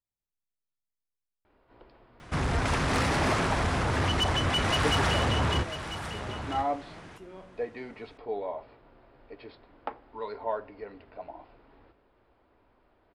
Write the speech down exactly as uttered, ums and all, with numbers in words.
Knobs, they do just pull off. It's just really hard to get them to come off.